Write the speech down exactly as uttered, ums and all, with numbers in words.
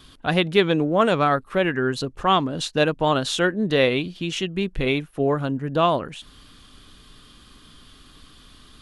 I had given one of our creditors a promise that upon a certain day he should be paid four hundred dollars.